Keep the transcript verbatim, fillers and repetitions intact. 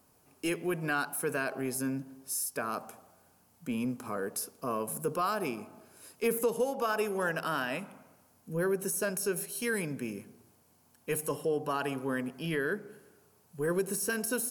it would not, for that reason, stop being part of the body. If the whole body were an eye, where would the sense of hearing be? If the whole body were an ear, where would the sense of